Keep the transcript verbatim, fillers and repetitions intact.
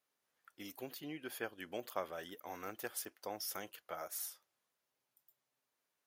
Il continue de faire du bon travail en interceptant cinq passes.